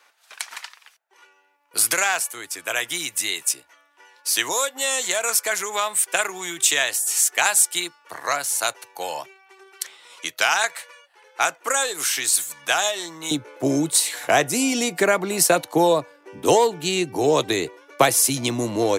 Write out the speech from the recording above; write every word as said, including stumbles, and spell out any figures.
Здравствуйте, дорогие дети! Сегодня я расскажу вам вторую часть сказки про Садко. Итак, отправившись в дальний путь, ходили корабли Садко долгие годы по синему морю.